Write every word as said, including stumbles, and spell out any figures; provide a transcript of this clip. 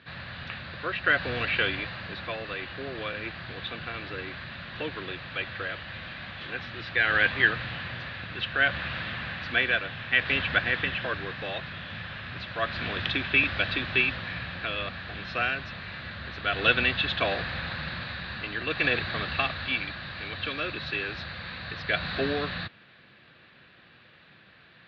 The first trap I want to show you is called a four-way, or sometimes a cloverleaf bait trap. And that's this guy right here. This trap is made out of half inch by half inch hardware cloth. It's approximately two feet by two feet uh, on the sides. It's about eleven inches tall. And you're looking at it from a top view. And what you'll notice is it's got four